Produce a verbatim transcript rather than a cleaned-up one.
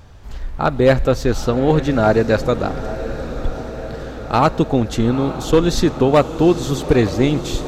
Aberta a sessão ordinária desta data. Ato contínuo solicitou a todos os presentes